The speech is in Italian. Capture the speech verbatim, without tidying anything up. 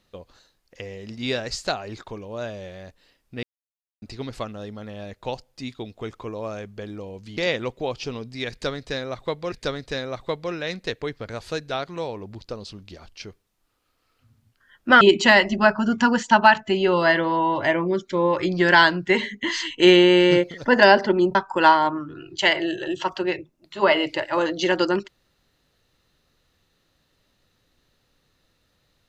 e gli resta il colore nei denti. Come fanno a rimanere cotti con quel colore bello vivo? Che lo cuociono direttamente nell'acqua boll- direttamente nell'acqua bollente e poi per raffreddarlo lo buttano sul ghiaccio. Ma sì, cioè, tipo, ecco, tutta questa parte io ero, ero molto ignorante e poi tra l'altro mi intacco la, cioè, il, il fatto che tu hai detto, ho girato tante